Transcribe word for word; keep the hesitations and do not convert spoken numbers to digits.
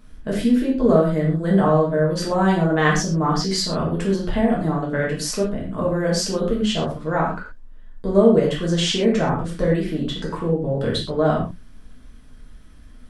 A few feet below him, Lynn Oliver was lying on the mass of mossy soil which was apparently on the verge of slipping over a sloping shelf of rock, below which was a sheer drop of thirty feet to the cruel boulders below.